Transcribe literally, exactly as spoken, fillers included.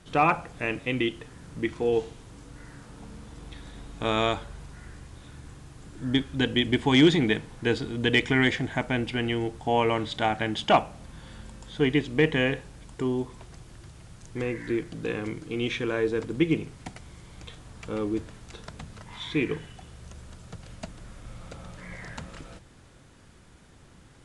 start and end it before uh, be, that be, before using them. There's, the declaration happens when you call on start and stop. So it is better to make the, them initialize at the beginning uh, with zero.